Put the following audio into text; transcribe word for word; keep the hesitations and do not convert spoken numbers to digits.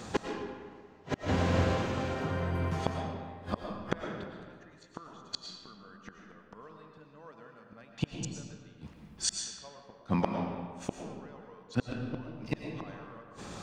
Combined four railroads and one empire